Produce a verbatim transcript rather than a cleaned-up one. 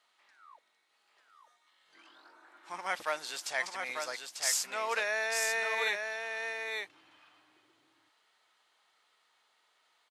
One of my friends just texted me. He's like, just texted me. Snow day. Snow day.